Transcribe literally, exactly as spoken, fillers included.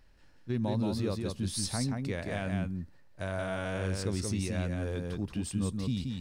vil med andre si at hvis du senker en, eh, skal vi si en to tusen og ti